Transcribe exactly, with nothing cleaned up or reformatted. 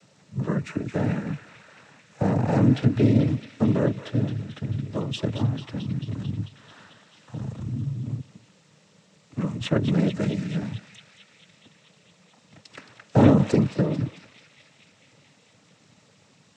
virtually or on to be elected those elected. Um, no, certainly the, I don't think the